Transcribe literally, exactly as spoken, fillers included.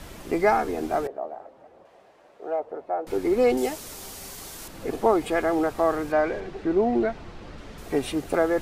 le gavi andavano da lato, un altro tanto di legna e poi c'era una corda più lunga che si traversava